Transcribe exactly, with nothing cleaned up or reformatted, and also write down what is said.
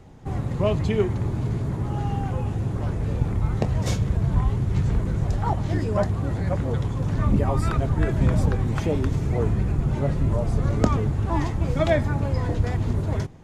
twelve two. Oh, there you are. There's a couple of gals sitting up here, sitting in the shade, or the rest of you all sitting over there. Oh, okay. Come in.